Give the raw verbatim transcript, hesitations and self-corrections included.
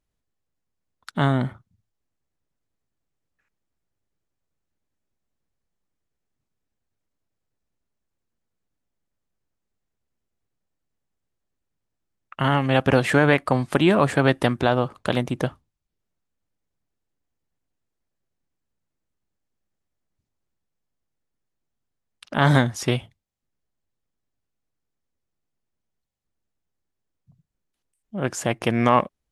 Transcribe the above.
Ah, ah, mira, pero ¿llueve con frío o llueve templado, calentito? Ah, sí. O sea que no.